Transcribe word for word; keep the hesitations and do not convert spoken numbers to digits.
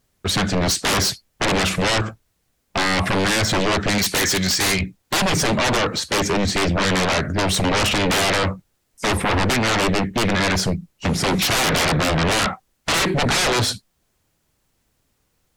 presenting a space Polish work uh, from NASA, European Space Agency, probably some other space agencies where they like do some Russian data, so forth. I think now they've even added some some some China data, believe it or not. Regardless,